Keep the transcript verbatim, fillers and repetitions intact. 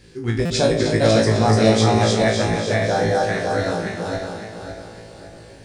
We've been chatting with the guys on